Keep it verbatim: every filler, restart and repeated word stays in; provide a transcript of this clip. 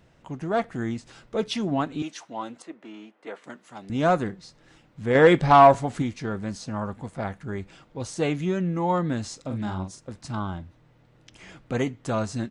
directories, but you want each one to be different from the others. Very powerful feature of Instant Article Factory, will save you enormous amounts of time. But it doesn't